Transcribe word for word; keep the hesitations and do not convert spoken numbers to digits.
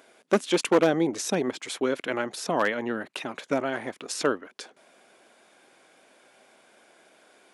That's just what I mean to say, Mister Swift, and I'm sorry on your account that I have to serve it.